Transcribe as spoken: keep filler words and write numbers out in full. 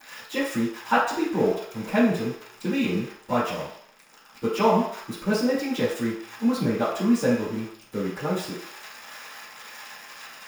Geoffrey had to be brought from Kennington to the inn by John, but John was personating Geoffrey and was made up to resemble him very closely.